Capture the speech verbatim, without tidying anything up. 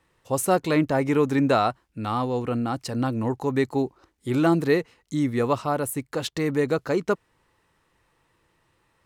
ಹೊಸ ಕ್ಲೈಂಟ್ ಆಗಿರೋದ್ರಿಂದ ನಾವ್ ಅವ್ರನ್ನ ಚೆನ್ನಾಗ್ ನೋಡ್ಕೋಬೇಕು, ಇಲ್ಲಾಂದ್ರೆ ಈ ವ್ಯವಹಾರ ಸಿಕ್ಕಷ್ಟೇ ಬೇಗ ಕೈತಪ್ಪ್